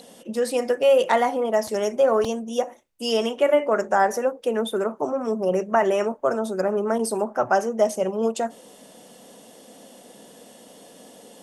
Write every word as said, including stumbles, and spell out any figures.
Yo siento que a las generaciones de hoy en día tienen que recordárselos que nosotros como mujeres valemos por nosotras mismas y somos capaces de hacer muchas